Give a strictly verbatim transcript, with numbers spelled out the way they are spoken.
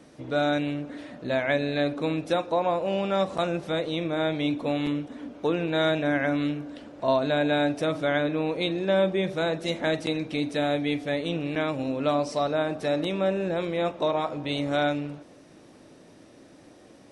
لعلكم تقرؤون خلف إمامكم قلنا نعم قال لا تفعلوا إلا بفاتحة الكتاب فإنه لا صلاة لمن لم يقرأ بها.